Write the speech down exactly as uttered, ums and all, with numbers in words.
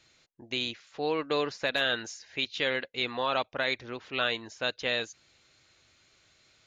The four-door sedans featured a more upright roofline, such as